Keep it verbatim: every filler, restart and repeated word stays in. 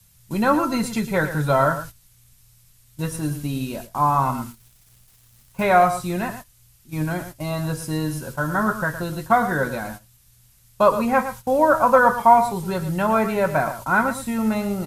We know who these two characters are. This is the um, Chaos unit, unit, and this is, if I remember correctly, the Kagura guy. But we have four other apostles we have no idea about. I'm assuming